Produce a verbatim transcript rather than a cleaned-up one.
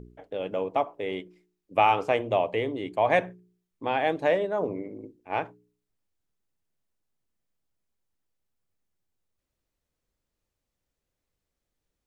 rồi đầu tóc thì vàng xanh đỏ tím gì có hết, mà em thấy nó cũng hả.